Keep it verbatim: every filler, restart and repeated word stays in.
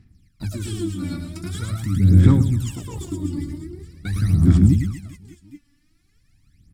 Het is een uh, zaak die wij zelf niet verstopt. Wij gaan dus niet